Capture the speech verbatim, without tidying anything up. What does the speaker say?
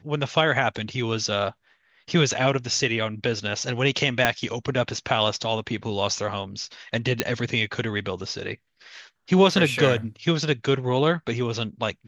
when the fire happened, he was uh he was out of the city on business, and when he came back, he opened up his palace to all the people who lost their homes and did everything he could to rebuild the city. He wasn't For a sure. good he wasn't a good ruler, but he wasn't like